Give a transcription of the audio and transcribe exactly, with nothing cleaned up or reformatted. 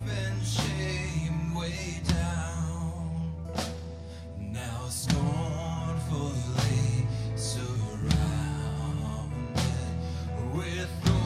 And shame way down, now scornfully surrounded with